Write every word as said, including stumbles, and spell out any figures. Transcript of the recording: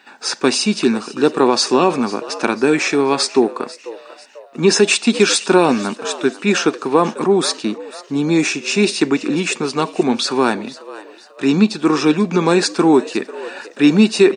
спасительных для православного, страдающего Востока. Не сочтите ж странным, что пишет к вам русский, не имеющий чести быть лично знакомым с вами. Примите дружелюбно мои строки, примите